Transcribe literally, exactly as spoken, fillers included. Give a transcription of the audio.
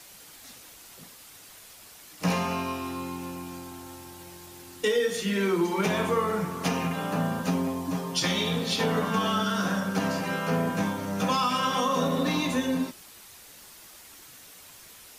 If you ever change your mind about leaving,